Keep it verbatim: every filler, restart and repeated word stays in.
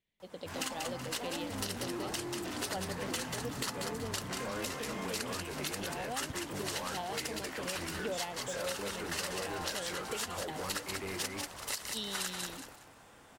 detector para lo que quería. Entonces, cuando teníamos los psicólogos estaba como querer llorar, pero obviamente gritaba. Y